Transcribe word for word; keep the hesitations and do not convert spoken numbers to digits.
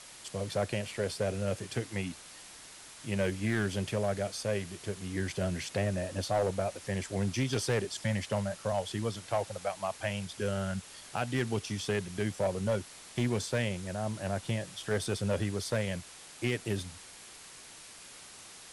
folks. I can't stress that enough. It took me, you know, years until I got saved. It took me years to understand that, and it's all about the finished work. When Jesus said it's finished on that cross, he wasn't talking about my pain's done. I did what you said to do, Father. No, he was saying, and I'm and I can't stress this enough. He was saying, it is